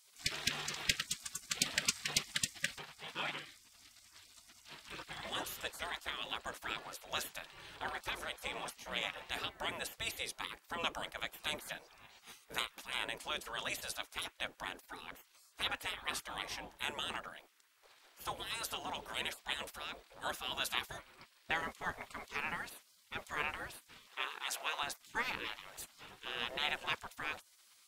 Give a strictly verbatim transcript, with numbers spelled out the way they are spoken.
Once the Kurokawa leopard frog was listed, a recovery team was created to help bring the species back from the brink of extinction. That plan includes releases of captive bred frogs, habitat restoration, and monitoring. So why is the little greenish-brown frog worth all this effort? They're important competitors and predators, uh, as well as prey items. Uh, native leopard frogs